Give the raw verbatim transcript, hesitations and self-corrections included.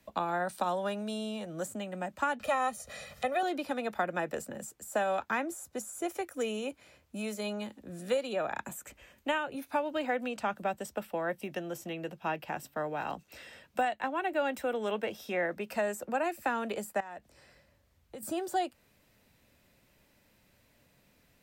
are following me and listening to my podcast and really becoming a part of my business. So I'm specifically using Video Ask. Now, you've probably heard me talk about this before if you've been listening to the podcast for a while, but I want to go into it a little bit here because what I've found is that it seems like